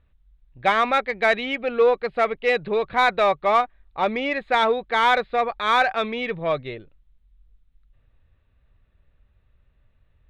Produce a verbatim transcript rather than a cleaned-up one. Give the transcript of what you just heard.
गामक गरीब लोकसभकेँ धोखा दऽ कऽ अमीर साहूकार सभ आर अमीर भऽ गेल।